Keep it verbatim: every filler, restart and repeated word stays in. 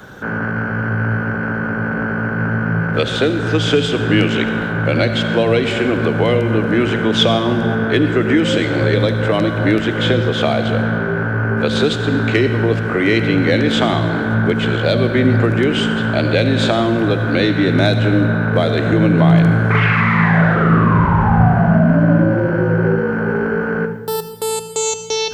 A synthesis of music, an exploration of the world of musical sound, introducing the electronic music synthesizer, a system capable of creating any sound which has ever been produced and any sound that may be imagined by the human mind.